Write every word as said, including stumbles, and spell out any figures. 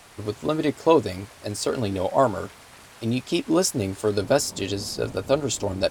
with limited clothing and certainly no armor, and you keep listening for the vestiges of the thunderstorm that